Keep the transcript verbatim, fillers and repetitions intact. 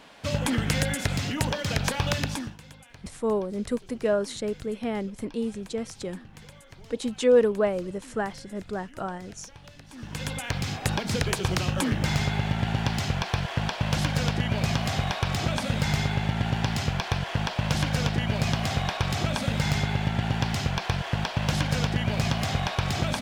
Forward and took the girl's shapely hand with an easy gesture, but she drew it away with a flash of her black eyes.